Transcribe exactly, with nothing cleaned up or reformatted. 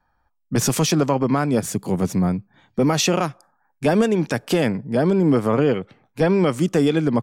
בסופו של דבר במה אני אעסוק רוב הזמן? במה שרע. גם אם אני מתקן, גם אם אני מברר, גם אם אני מביא את הילד למקום